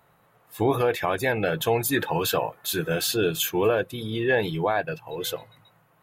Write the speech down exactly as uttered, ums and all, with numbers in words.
符合条件的中继投手指的是除了第一任以外的投手。